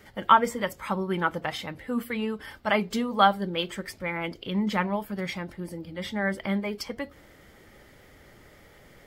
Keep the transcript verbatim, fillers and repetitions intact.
And obviously that's probably not the best shampoo for you, but I do love the Matrix brand in general for their shampoos and conditioners, and they typically